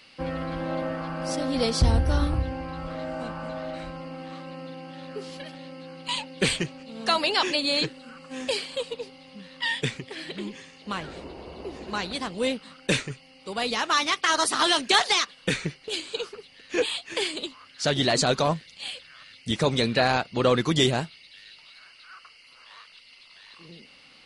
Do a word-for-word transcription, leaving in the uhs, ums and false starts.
是迄个小公。Con Mỹ Ngọc này gì? Mày Mày với thằng Nguyên, tụi bay giả ba nhát tao, tao sợ gần chết nè. Sao dì lại sợ con? Dì không nhận ra bộ đồ này của dì hả?